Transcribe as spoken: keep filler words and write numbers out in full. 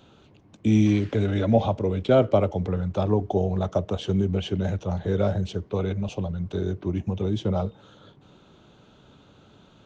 y que deberíamos aprovechar para complementarlo con la captación de inversiones extranjeras en sectores no solamente de turismo tradicional,